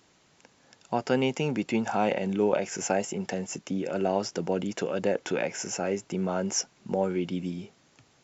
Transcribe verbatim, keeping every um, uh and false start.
alternating between high and low exercise intensity allows the body to adapt to exercise demands more readily